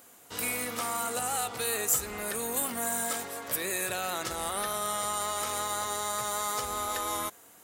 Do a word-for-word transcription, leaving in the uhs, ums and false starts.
की माला पे सिमरू मैं तेरा नाम।